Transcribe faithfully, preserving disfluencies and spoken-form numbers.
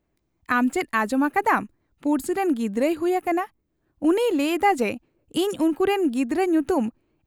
ᱟᱢ ᱪᱮᱫ ᱟᱸᱡᱚᱢ ᱟᱠᱟᱫᱟᱢ ᱯᱩᱲᱥᱤᱨᱮᱱ ᱜᱤᱫᱽᱨᱟᱹᱭ ᱦᱩᱭ ᱟᱠᱟᱱᱟ ? ᱩᱱᱤᱭ ᱞᱟᱹᱭ ᱮᱫᱟ ᱡᱮ ᱤᱧ ᱩᱱᱠᱩᱨᱮᱱ ᱜᱤᱫᱽᱨᱟᱹ ᱧᱩᱛᱩᱢ